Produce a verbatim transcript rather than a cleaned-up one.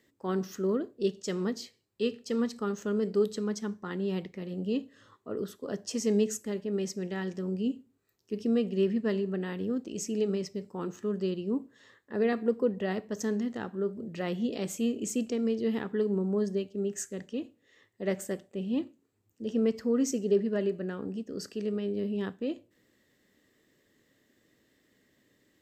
Cornflour एक चम्मच, एक चम्मच कॉर्नफ्लोर में दो चम्मच हम पानी ऐड करेंगे और उसको अच्छे से मिक्स करके मैं इसमें डाल दूँगी। क्योंकि मैं ग्रेवी वाली बना रही हूँ तो इसीलिए मैं इसमें कॉर्नफ्लोर दे रही हूँ। अगर आप लोग को ड्राई पसंद है तो आप लोग ड्राई ही ऐसी इसी टाइम में जो है आप लोग मोमोज़ दे के मिक्स करके रख सकते हैं। लेकिन मैं थोड़ी सी ग्रेवी वाली बनाऊँगी तो उसके लिए मैं जो है यहाँ पे